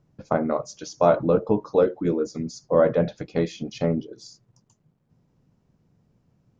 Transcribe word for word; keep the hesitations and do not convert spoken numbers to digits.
identify knots despite local colloquialisms or identification changes.